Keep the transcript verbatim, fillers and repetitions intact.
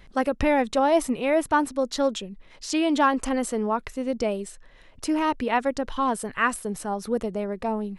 Like a pair of joyous and irresponsible children, she and John Tennyson walked through the days, too happy ever to pause and ask themselves whither they were going.